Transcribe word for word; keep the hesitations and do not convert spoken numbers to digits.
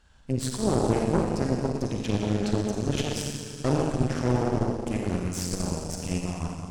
In school, they worked and looked at each other until delicious, uncontrollable giggling spells came on.